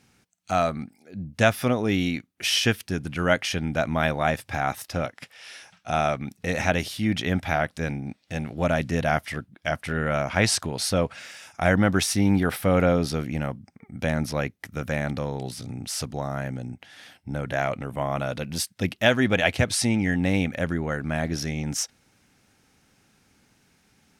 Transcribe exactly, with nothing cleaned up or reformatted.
um, definitely shifted the direction that my life path took. Um, it had a huge impact in, in what I did after, after uh, high school. So I remember seeing your photos of, you know, bands like the Vandals and Sublime and No Doubt, Nirvana, that just like everybody, I kept seeing your name everywhere in magazines.